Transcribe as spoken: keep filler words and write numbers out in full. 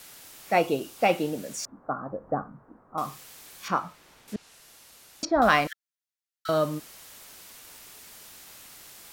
带给带给你们启发的这样子啊。好，接下来，嗯。